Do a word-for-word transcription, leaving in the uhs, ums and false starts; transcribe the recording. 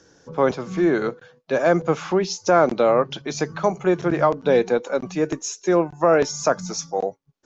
point of view, the M P three standard is a completely outdated and yet it's still very successful.